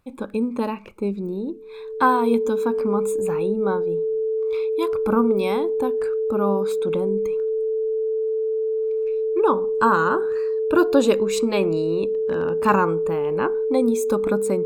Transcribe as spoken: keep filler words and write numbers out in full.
Je to interaktivní a je to fakt moc zajímavý. Jak pro mě, tak pro studenty. No a protože už není e, karanténa, není sto procent